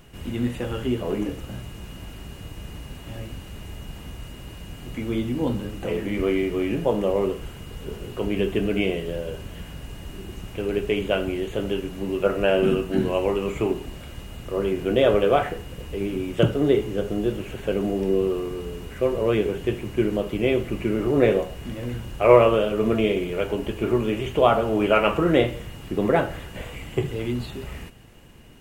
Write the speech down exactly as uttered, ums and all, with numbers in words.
Il aimait faire rire, ah, oui. peut-être. Ah, oui. Et puis il voyait du monde. Et lui, il voyait, il voyait du monde. Alors, comme il était meunier, il avait les paysans, il descendait du bout de Vernel, du bout de la Vallée du Sud. Alors il venait avec les vaches et ils attendaient, ils attendaient de se faire mourir chaud. Alors il restait toute une matinée ou toute une journée là. Oui. Alors le meunier il racontait toujours des histoires où il en apprenait, tu comprends? Et bien sûr.